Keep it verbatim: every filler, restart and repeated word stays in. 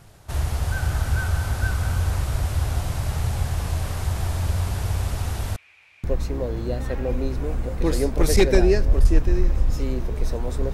Próximo día hacer lo mismo porque por, soy un por siete días por siete días sí, porque somos un